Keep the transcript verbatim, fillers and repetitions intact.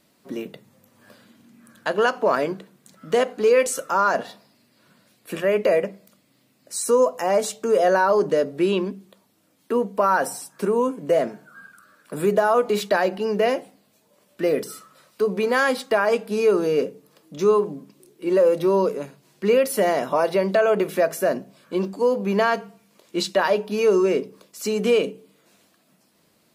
Plate. अगला point, the plates are flatted so as to allow the beam to pass through them without striking the plates। तो बिना strike किए हुए जो जो प्लेट्स हैं हॉरिजॉन्टल और डिफ्लेक्शन, इनको बिना स्ट्राइक किए हुए सीधे